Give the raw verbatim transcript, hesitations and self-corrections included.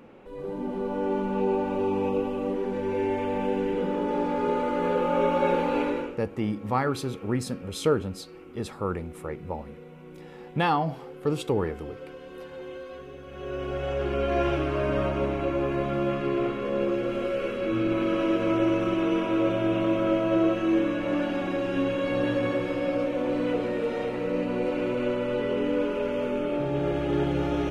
that the virus's recent resurgence is hurting freight volume. Now, for the story of the week.